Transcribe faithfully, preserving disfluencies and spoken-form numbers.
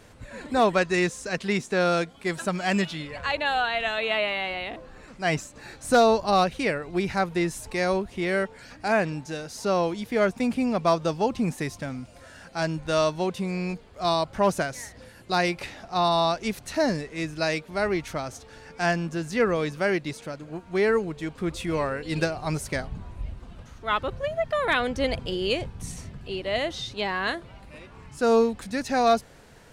No, but it's at least uh, give some energy. I know, I know. Yeah, yeah, yeah, yeah. Nice. So uh, here we have this scale here, and uh, so if you are thinking about the voting system and the voting uh, process, like uh, if ten is like very trust and zero is very distrust, where would you put your in the on the scale? Probably like around an eight, eight-ish. Yeah. Okay. So could you tell us